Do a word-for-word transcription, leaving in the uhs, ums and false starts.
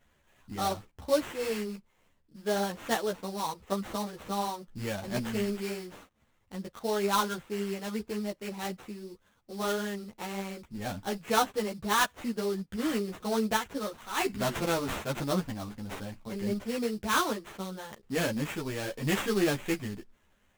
yeah. of pushing the set list along from song to song, yeah, and the and changes and the choreography and everything that they had to learn and yeah. adjust and adapt to those beats, going back to those high beats. That's what I was. That's another thing I was gonna say. Like and maintaining balance on that. Yeah, initially, I, initially I figured